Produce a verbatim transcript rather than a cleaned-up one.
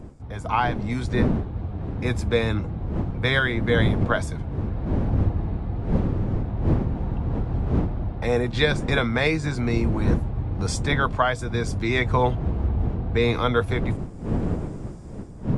as I've used it, it's been very, very impressive. And it just, it amazes me with the sticker price of this vehicle being under fifty